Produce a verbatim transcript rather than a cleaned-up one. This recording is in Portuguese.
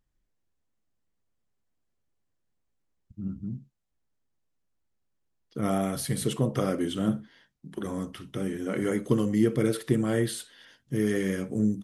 Uhum. Ah, ciências contábeis, né? Pronto, tá aí. A a economia parece que tem mais é, um